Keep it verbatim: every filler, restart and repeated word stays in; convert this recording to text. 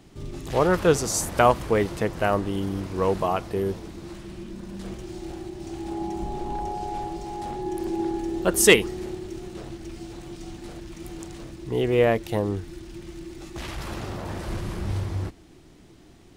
I wonder if there's a stealth way to take down the robot, dude. Let's see. Maybe I can...